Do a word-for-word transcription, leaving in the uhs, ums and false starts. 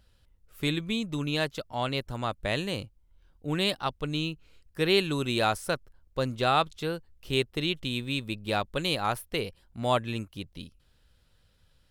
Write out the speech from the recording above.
फिल्मी दुनिया च औने थमां पैह्‌लें, उ'नें अपनी घरेलू रियासत पंजाब च खेतरी टी.वी. विज्ञापनें आस्तै माडलिंग कीती।